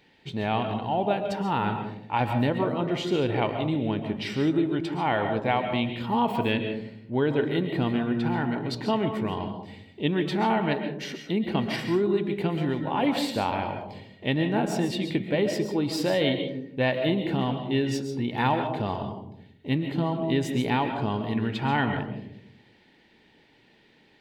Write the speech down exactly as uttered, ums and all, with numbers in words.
now, and all that time, I've never understood how anyone could truly retire without being confident where their income in retirement was coming from. In retirement, tr- income truly becomes your lifestyle. And in that sense, you could basically say that income is the outcome. Income is the outcome in retirement.